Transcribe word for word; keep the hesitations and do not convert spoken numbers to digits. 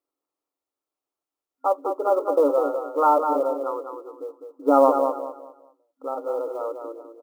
अब इतना तो पता होगा क्लास वगैरह क्या होता है, जावा क्लास वगैरह क्या होता है।